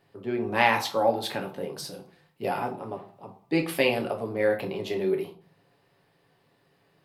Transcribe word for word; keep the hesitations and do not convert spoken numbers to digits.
or doing masks or all those kind of things. So yeah, I'm, I'm a, a big fan of American ingenuity.